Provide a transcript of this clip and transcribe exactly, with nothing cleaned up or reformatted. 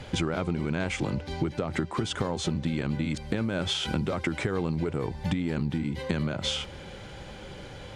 Laser Avenue in Ashland with Doctor Chris Carlson, D M D, M S, and Doctor Carolyn Whitto, D M D, M S.